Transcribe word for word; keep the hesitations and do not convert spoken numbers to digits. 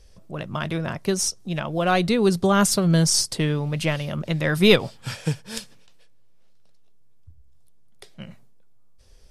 wouldn't mind doing that because, you know, what I do is blasphemous to Magenium in their view. hmm.